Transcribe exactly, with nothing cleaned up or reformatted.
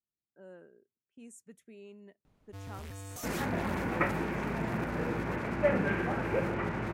uh, piece between the chunks.